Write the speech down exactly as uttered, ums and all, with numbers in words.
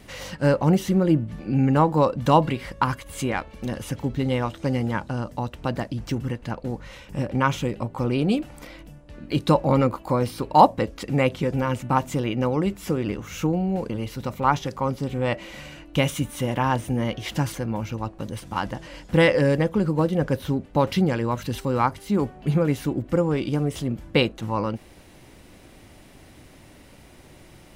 Oni su imali mnogo dobrih akcija sakupljanja i otklanjanja otpada i đubreta u našoj okolini, i to onog koje su opet neki od nas bacili na ulicu ili u šumu, ili su to flaše, konzerve, kesice razne i šta sve može u otpad da spada. Pre e, nekoliko godina kad su počinjali uopšte svoju akciju, imali su u prvoj, ja mislim, pet volontera.